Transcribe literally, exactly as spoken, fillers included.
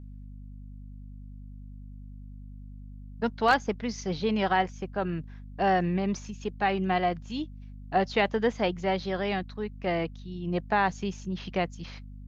Donc toi, c'est plus général. C'est comme, euh, même si c'est pas une maladie, euh, tu as tendance à exagérer un truc, euh, qui n'est pas assez significatif.